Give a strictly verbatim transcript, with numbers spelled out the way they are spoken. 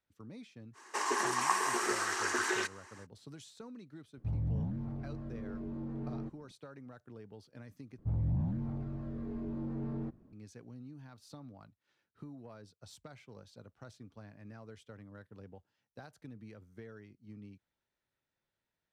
information. Record labels. So there's so many groups of people out there uh, who are starting record labels, and I think it is that when you have someone who was a specialist at a pressing plant and now they're starting a record label, that's going to be a very unique